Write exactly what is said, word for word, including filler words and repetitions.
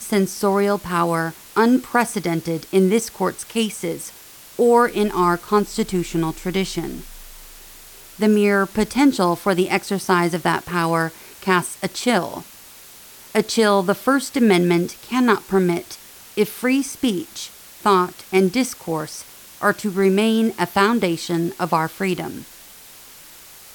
sensorial power unprecedented in this court's cases or in our constitutional tradition. The mere potential for the exercise of that power casts a chill. A chill the First Amendment cannot permit if free speech, thought, and discourse are to remain a foundation of our freedom.